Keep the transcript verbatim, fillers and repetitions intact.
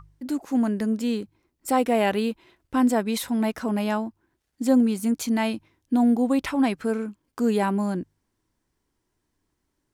दुखु मोनदों दि जायगायारि पान्जाबी संनाय खावनायाव जों मिजिं थिनाय नंगुबै थावनायफोर गैयामोन।